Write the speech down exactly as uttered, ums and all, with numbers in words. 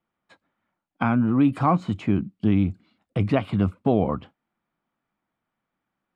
and reconstitute the executive board.